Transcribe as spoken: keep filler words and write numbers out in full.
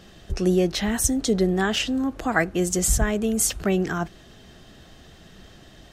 Adjacent to the national park is the Siding Spring Avenue.